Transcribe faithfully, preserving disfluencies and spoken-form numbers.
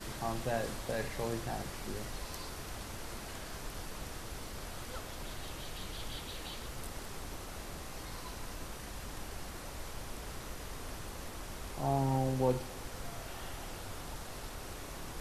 然后再再收一下值。嗯，我。